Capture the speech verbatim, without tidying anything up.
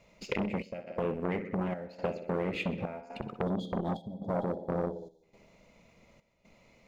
Intercept played Rick Myers' desperation pass to close the National title for